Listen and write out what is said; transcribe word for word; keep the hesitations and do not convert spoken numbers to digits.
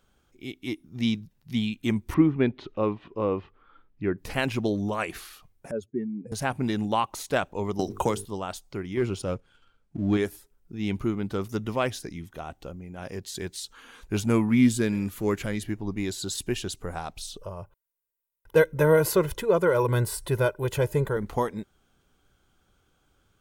it, it, the the improvement of of your tangible life has been has happened in lockstep over the course of the last thirty years or so with the improvement of the device that you've got. I mean, it's it's there's no reason for Chinese people to be as suspicious, perhaps. Uh, there there are sort of two other elements to that which I think are important.